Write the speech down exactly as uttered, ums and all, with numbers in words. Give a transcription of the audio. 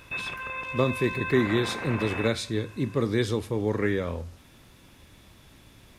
Van fer que caigués en desgràcia i perdés el favor reial.